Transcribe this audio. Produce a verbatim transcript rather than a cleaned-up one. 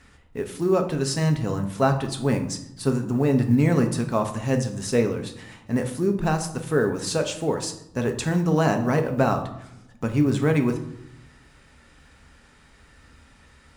It flew up to the sandhill and flapped its wings, so that the wind nearly took off the heads of the sailors, and it flew past the fir with such force that it turned the lad right about. But he was ready with